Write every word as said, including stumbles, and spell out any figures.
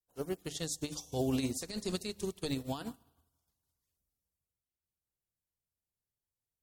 Every Christians be holy. Second Timothy two twenty-one.